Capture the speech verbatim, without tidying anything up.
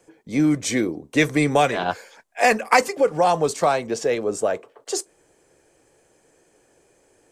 you Jew, give me money. Yeah. And I think what Ram was trying to say was like, just